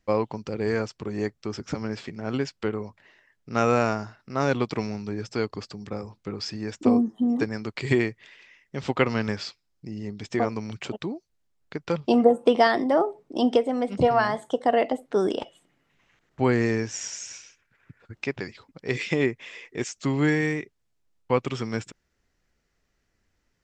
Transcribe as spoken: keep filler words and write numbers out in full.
ocupado con tareas, proyectos, exámenes finales, pero nada, nada del otro mundo, ya estoy acostumbrado, pero sí he estado Ujú. teniendo que enfocarme en eso y investigando mucho. ¿Tú? ¿Qué tal? Investigando, ¿en qué semestre Ujú. vas? ¿Qué carrera estudias? Pues, ¿qué te digo? Eh, estuve cuatro semestres